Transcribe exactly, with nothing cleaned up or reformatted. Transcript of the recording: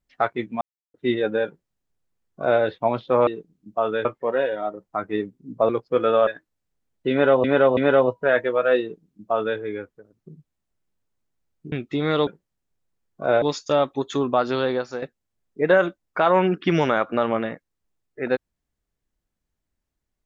সাকিব মাফি এদের আহ, সমস্যা হয় বাজে পরে, আর সাকিব বাজলুক চলে যাওয়ায় টিমের টিমের অবস্থা একেবারেই বাজে হয়ে গেছে আর কি। টিমের আহ, অবস্থা প্রচুর বাজে হয়ে গেছে। এটার কারণ কি মনে হয় আপনার, মানে এটা